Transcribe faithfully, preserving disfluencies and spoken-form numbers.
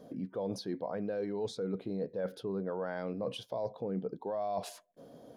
that you've gone to, but I know you're also looking at dev tooling around not just Filecoin, but the graph,